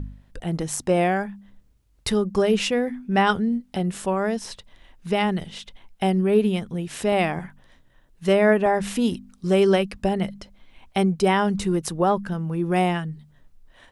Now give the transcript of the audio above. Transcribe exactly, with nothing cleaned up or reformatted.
and despair, till glacier, mountain, and forest vanished and radiantly fair. There at our feet lay Lake Bennett, and down to its welcome we ran.